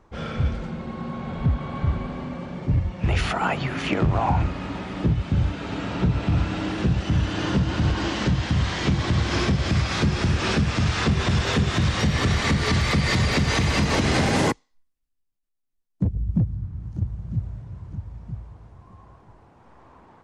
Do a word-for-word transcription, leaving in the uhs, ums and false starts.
They fry you if you're wrong.